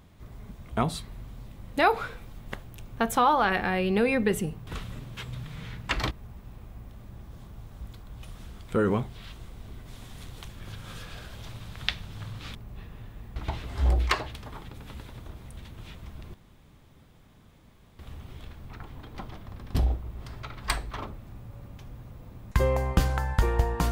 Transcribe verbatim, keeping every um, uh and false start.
Else? No. That's all. I, I know you're busy. Very well.